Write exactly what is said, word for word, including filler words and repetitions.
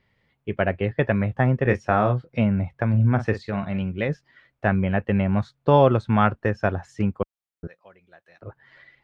Y para aquellos que también están interesados en esta misma sesión en inglés, también la tenemos todos los martes a las cinco de hora Inglaterra.